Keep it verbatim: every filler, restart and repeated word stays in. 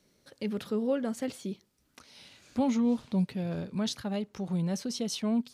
Et votre rôle dans celle-ci ? Bonjour, donc euh, moi je travaille pour une association qui